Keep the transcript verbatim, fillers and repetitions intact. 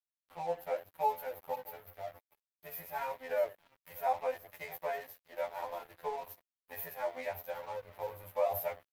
context, context, context, guys. This is how, you know, this outline the key phrase, you don't outline the chords. This is how we have to outline the chords as well. So